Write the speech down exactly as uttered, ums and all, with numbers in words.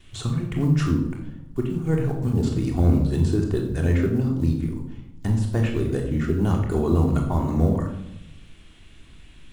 Sorry to intrude, but you heard how earnestly Holmes insisted that I should not leave you, and especially that you should not go alone upon the moor.